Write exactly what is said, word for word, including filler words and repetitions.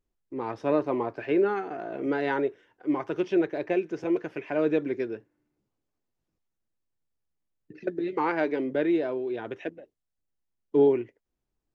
مع سلطة مع طحينة. ما يعني ما اعتقدش انك اكلت سمكة في الحلاوة دي قبل كده. بتحب ايه معاها؟ جمبري او يعني بتحب؟ قول.